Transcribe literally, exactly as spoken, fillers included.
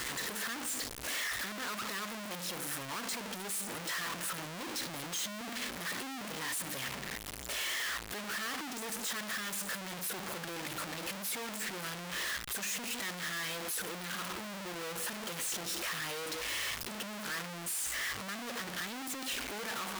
gefasst, aber auch darum, welche Worte, Gesten und Taten von Mitmenschen nach innen gelassen werden. Blockaden dieses Chakras können zu Problemen der Kommunikation führen, zu Schüchternheit, zu innerer Unruhe, Vergesslichkeit, Ignoranz, Mangel an Einsicht oder auch